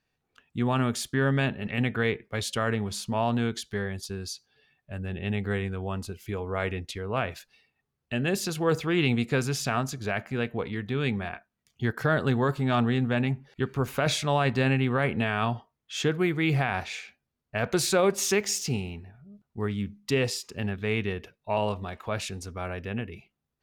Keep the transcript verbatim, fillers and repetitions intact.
You want to experiment and integrate by starting with small new experiences and then integrating the ones that feel right into your life. And this is worth reading because this sounds exactly like what you're doing, Matt. You're currently working on reinventing your professional identity right now. Should we rehash episode sixteen, where you dissed and evaded all of my questions about identity?